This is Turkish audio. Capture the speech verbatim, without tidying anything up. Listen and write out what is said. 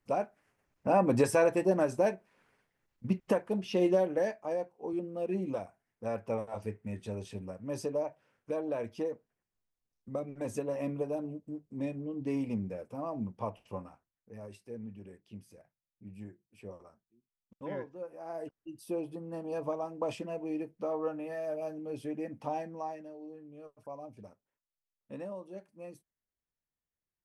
Tamam mı? Cesaret edemezler. Bir takım şeylerle, ayak oyunlarıyla bertaraf etmeye çalışırlar. Mesela derler ki ben mesela Emre'den memnun değilim der, tamam mı, patrona veya işte müdüre, kimse gücü şey olan. Ne Evet. oldu? Ya hiç söz dinlemiyor falan, başına buyruk davranıyor, efendime söyleyeyim timeline'a uymuyor falan filan. E ne olacak? Ne